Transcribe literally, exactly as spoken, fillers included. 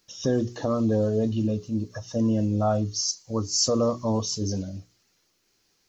A third calendar regulating Athenian lives was solar or seasonal.